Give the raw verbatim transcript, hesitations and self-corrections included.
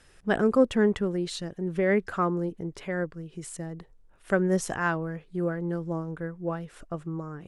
My uncle turned to Alicia, and very calmly and terribly he said, "From this hour you are no longer wife of mine."